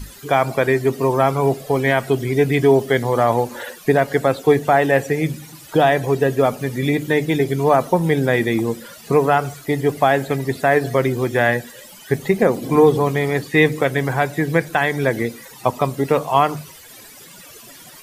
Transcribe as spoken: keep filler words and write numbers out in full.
काम करे, जो प्रोग्राम है वो खोलें आप तो धीरे धीरे ओपन हो रहा हो, फिर आपके पास कोई फाइल ऐसे ही गायब हो जाए जो आपने डिलीट नहीं की लेकिन वो आपको मिल नहीं रही हो, प्रोग्राम्स की जो फाइल्स उनकी साइज़ बड़ी हो जाए, फिर ठीक है क्लोज होने में, सेव करने में, हर चीज़ में टाइम लगे और कंप्यूटर ऑन